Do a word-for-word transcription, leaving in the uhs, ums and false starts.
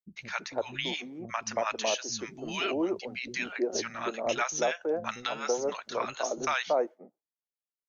Die Kategorie mathematisches Symbol und die bidirektionale Klasse anderes neutrales Zeichen.